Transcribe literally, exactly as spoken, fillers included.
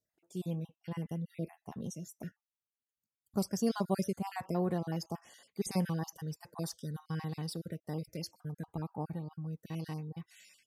kiinni eläinten hyödyntämisestä. Koska silloin voisit herätä uudenlaista kyseenalaistamista koskien omaa eläinsuhdetta ja yhteiskunnan tapaa kohdella muita eläimiä.